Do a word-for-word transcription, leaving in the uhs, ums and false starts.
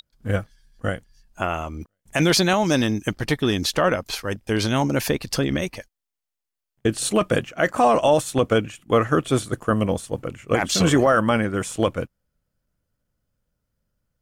Yeah, right. Um, and there's an element, in particularly in startups, right? There's an element of fake it till you make it. It's slippage. I call it all slippage. What hurts is the criminal slippage. Like, as soon as you wire money, there's slippage.